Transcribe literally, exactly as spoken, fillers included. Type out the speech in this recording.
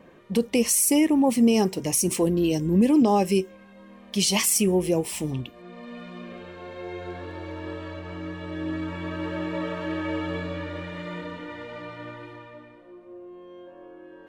do terceiro movimento da Sinfonia número nove, que já se ouve ao fundo.